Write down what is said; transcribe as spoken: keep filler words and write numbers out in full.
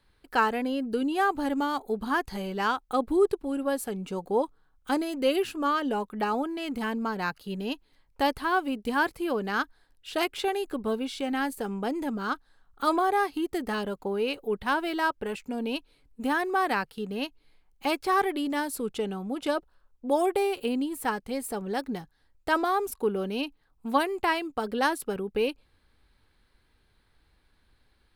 કારણે દુનિયાભરમાં ઊભા થયેલા અભૂતપૂર્વ સંજોગો અને દેશમાં લૉકડાઉનને ધ્યાનમાં રાખીને તથા વિદ્યાર્થીઓના શૈક્ષણિક ભવિષ્યના સંબંધમાં અમારા હિતધારકોએ ઉઠાવેલા પ્રશ્નોને ધ્યાનમાં રાખીને એચઆરડીના સૂચનો મુજબ બોર્ડે એની સાથે સંલગ્ન તમામ સ્કૂલોને વન ટાઇમ પગલાં સ્વરૂપે